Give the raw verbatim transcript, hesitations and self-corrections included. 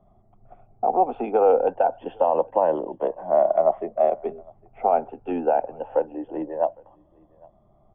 Well, obviously you've got to adapt your style of play a little bit, uh, and I think they have been trying to do that in the friendlies leading up